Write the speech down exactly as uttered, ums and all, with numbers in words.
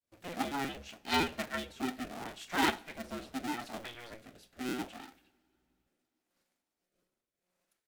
the large and the great sweep and the large stretch, because those are the bands we'll be using for this project.